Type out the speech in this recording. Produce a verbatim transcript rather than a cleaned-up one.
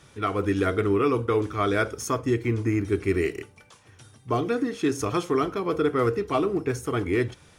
නවදිල්ල අගනුවර ලොක්ඩවුන් කාලයත් සතියකින් දීර්ඝ කෙරේ. බංග්ලාදේශයේ සහ ශ්‍රී ලංකාව අතර පැවති පළමු ටෙස්ට් තරගයේ